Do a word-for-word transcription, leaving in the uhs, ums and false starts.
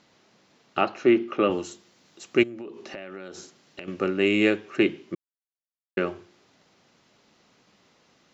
Artillery Close, Springwood Terrace and Berlayer Creek Mangrove Trail.